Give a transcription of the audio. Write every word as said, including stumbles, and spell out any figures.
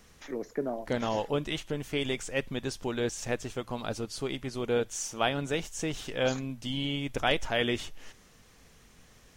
Fluss, genau. Genau, und ich bin Felix at Medispolis. Herzlich willkommen also zur Episode zweiundsechzig, ähm, die dreiteilig